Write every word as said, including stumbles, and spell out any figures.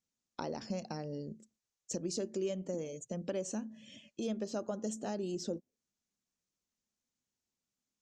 a la, al servicio al cliente de esta empresa y empezó a contestar y hizo el